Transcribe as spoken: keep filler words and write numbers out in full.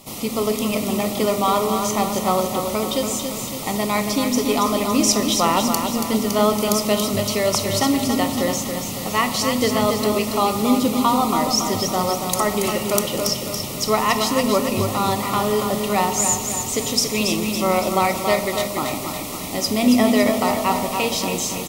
People looking at molecular models have developed approaches, and then our teams at the Almaden Research Lab, who've been developing special materials for semiconductors, have actually developed what we call ninja polymers to develop targeted approaches. So we're actually working on how to address citrus greening for a large beverage client. There's many other uh, applications.